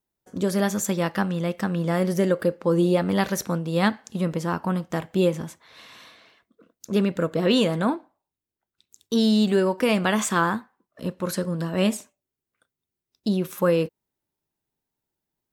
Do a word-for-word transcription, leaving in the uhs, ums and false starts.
Yo se las hacía a Camila y Camila desde lo que podía me las respondía y yo empezaba a conectar piezas de mi propia vida, ¿no? Y luego quedé embarazada eh, por segunda vez y fue